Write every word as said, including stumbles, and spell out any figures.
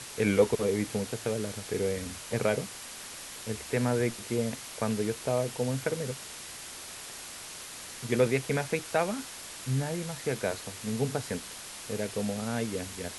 el loco, he visto muchas esa palabra, pero es, es raro. El tema de que cuando yo estaba como enfermero, yo los días que me afeitaba, nadie me hacía caso, ningún paciente. Era como, ah, ya, ya.